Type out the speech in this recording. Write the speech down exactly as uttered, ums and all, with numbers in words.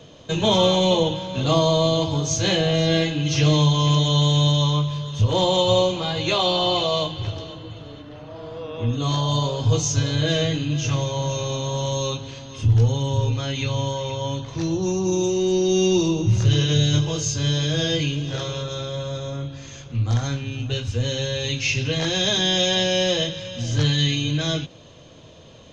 مولا حسین جان تو میا مولا حسین جان تو میا کوف حسینم من به فکر زینب